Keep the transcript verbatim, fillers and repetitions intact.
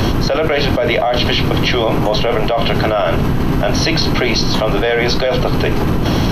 celebrated by the Archbishop of Tuam, Most Reverend Doctor Canaan, and six priests from the various Gaeltachtaí.